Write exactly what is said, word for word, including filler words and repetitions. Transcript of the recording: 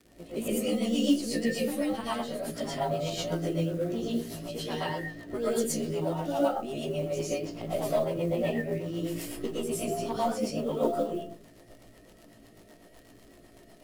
It's going to lead to the different types of contamination of the neighborhood if you have relatively large flock being in visit and falling in the neighborhood. It is depositing locally.